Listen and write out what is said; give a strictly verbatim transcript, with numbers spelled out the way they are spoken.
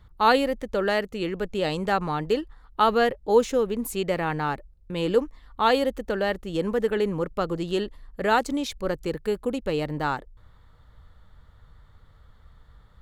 ஆயிரத்து தொள்ளாயிரத்து எழுபத்தி ஐந்தாம் ஆண்டில் அவர் ஓஷோவின் சீடரானார், மேலும் ஆயிரத்து தொள்ளாயிரத்து எண்பதுகளின் முற்பகுதியில் ராஜ்னீஷ்புரத்திற்கு குடிபெயர்ந்தார்.